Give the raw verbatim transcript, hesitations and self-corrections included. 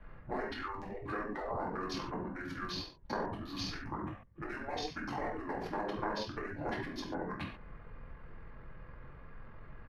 My dear little Pandora, answered Prometheus, that is a secret, and you must be kind enough not to ask any questions about it.